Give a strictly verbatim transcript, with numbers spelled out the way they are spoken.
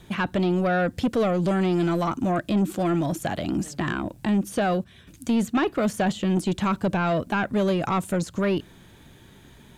happening where people are learning in a lot more informal settings now. And so these micro sessions you talk about, that really offers great